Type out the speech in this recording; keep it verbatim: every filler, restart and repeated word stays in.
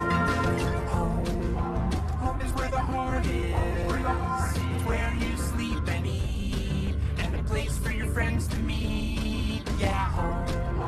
Home, home is where the heart is. It's where you sleep and eat, and a place for your friends to meet. Yeah, home.